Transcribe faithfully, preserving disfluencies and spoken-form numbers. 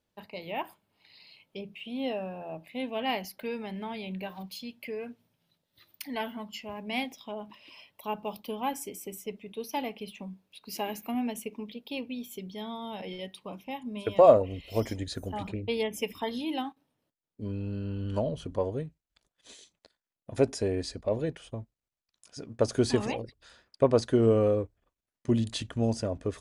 qu'ailleurs. Et puis euh, après, voilà, est-ce que maintenant il y a une garantie que l'argent que tu vas mettre euh, te rapportera? C'est c'est- c'est plutôt ça la question. Parce que ça reste quand même assez compliqué. Oui, c'est bien, euh, il y a tout à faire, Je mais sais euh, pas, pourquoi tu dis que c'est c'est un compliqué? pays assez fragile, hein. Hmm, non, c'est pas vrai. En fait, c'est c'est pas vrai tout ça. C'est- Parce que c'est Ah ouais? fra- c'est pas parce que euh, politiquement c'est un peu